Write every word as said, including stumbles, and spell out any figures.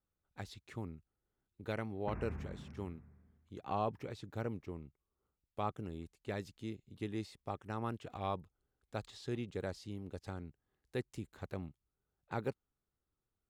اَسہِ کھیوٚن گرم واٹر چھُ اَسہِ چیوٚن یہِ آب چھُ اَسہِ گرم چیوٚن پاکنٲوِتھ کیازِ کہِ ییٚلہِ أسۍ پاکناوان چھِ آب تَتھ چھِ سٲری جراسیٖم گژھان تٔتھی ختم اگر